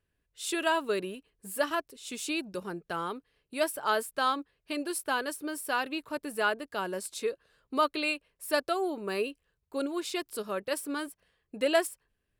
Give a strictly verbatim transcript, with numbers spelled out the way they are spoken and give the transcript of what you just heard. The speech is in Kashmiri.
شُراہ ؤری زٕ ہتھ شُشیت دۄہَن تام، یۄس از تام ہندوستانس منٛز ساروٕے کھۄتہٕ زیادٕ کالس چھِ، مۄکلے ستووُہ مئی کُنوُہ شیتھ ژُہأٹھس منٛز دِلس۔